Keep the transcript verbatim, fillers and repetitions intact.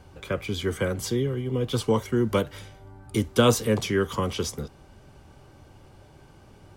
captures your fancy, or you might just walk through, but it does enter your consciousness.